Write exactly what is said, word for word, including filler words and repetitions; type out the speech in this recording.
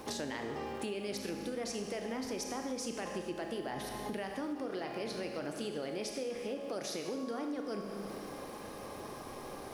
personal. Tiene estructuras internas estables y participativas, razón por la que es reconocido en este eje por segundo año con...